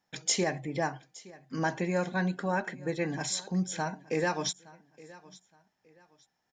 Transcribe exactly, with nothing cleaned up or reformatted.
hertsiak dira. Materia organikoak beren hazkuntza eragozten du.